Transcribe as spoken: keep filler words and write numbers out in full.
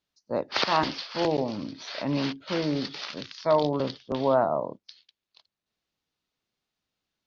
that transforms and improves the soul of the world.